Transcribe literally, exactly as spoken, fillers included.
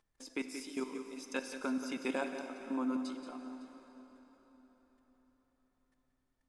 Specio estas konsiderata monotipa.